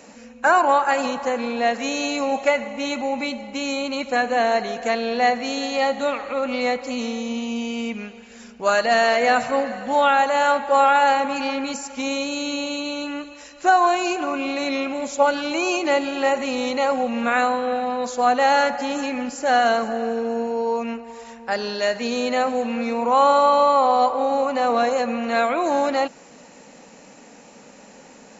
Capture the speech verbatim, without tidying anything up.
أرأيت الذي يكذب بالدين فذلك الذي يدع اليتيم ولا يحض على طعام المسكين فويل للمصلين الذين هم عن صلاتهم ساهون الذين هم يراءون ويمنعون